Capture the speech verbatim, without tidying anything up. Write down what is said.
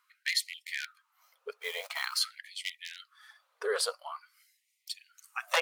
base speed cap with meeting chaos because you know there isn't one. I think